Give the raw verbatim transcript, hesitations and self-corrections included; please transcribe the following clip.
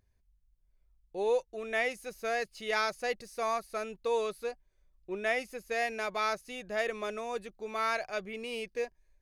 ओ उन्नैस सय छियासठि सँ सन्तोष, उन्नैस सय नबासी धरि मनोज कुमार अभिनीत